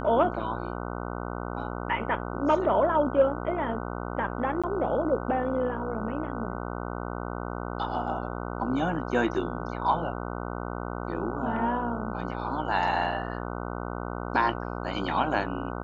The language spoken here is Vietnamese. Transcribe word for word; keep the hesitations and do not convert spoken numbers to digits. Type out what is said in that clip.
Ủa rồi. À. Bạn tập bóng rổ lâu chưa? Ý là tập đánh bóng rổ được bao nhiêu lâu rồi, mấy năm rồi? Ờ, không nhớ là chơi từ nhỏ rồi. Kiểu wow. Hồi nhỏ là ba tại nhỏ là